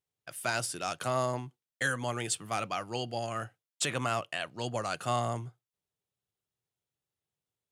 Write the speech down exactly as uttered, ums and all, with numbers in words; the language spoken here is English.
at fastly dot com. Error monitoring is provided by Rollbar. Check them out at rollbar dot com.